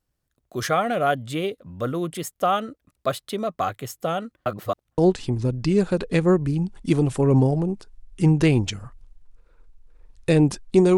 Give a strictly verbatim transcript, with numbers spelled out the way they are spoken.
कुषाणराज्ये Balochistan, पश्चिमपाकिस्तान्, अघ्वा told him that Dia had ever been, even for a moment, in danger. And in a